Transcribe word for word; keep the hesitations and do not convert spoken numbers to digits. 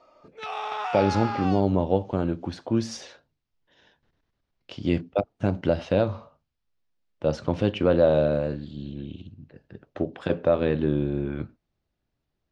Par exemple, moi au Maroc, on a le couscous qui est pas simple à faire parce qu'en fait, tu vois, la, pour préparer le,